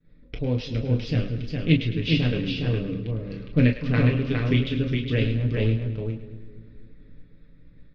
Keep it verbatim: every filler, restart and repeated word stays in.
portion of himself into the shadowy world, when a cloud of creatures of brain are going,